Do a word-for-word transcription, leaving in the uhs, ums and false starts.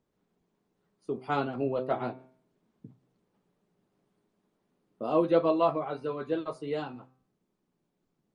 سبحانه وتعالى. فأوجب الله عز وجل صيامه